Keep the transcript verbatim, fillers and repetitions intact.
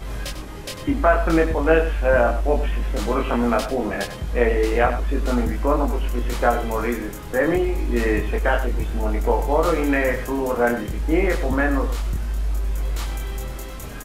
Υπάρχουν πολλές απόψεις που μπορούσαμε να πούμε. Ε, η άποψη των ειδικών, όπως φυσικά γνωρίζετε, Θέμη, σε κάθε επιστημονικό χώρο είναι εξού οργανωτική, επομένως